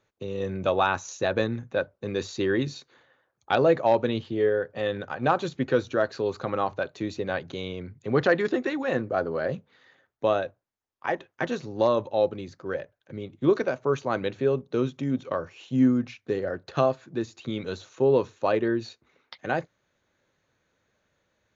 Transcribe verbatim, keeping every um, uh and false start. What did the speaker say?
in the last seven that in this series. I like Albany here, and not just because Drexel is coming off that Tuesday night game, in which I do think they win, by the way, but I, I just love Albany's grit. I mean, you look at that first line midfield, those dudes are huge. They are tough. This team is full of fighters, and I